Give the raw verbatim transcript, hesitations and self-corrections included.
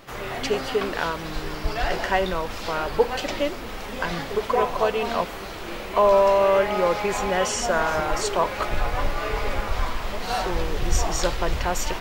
taking um, a kind of uh, bookkeeping and book recording of all your business uh, stock. So this is a fantastic